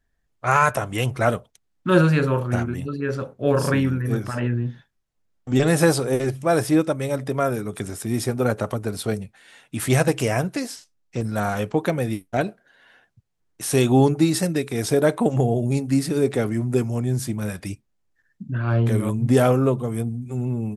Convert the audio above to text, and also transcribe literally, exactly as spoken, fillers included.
Ah, también, claro. No, eso sí es horrible, eso También. sí es Sí, horrible, me es. parece. Bien es eso, es parecido también al tema de lo que te estoy diciendo, las etapas del sueño. Y fíjate que antes, en la época medieval, según dicen de que ese era como un indicio de que había un demonio encima de ti, Ay, que había no. un diablo, que había un, un-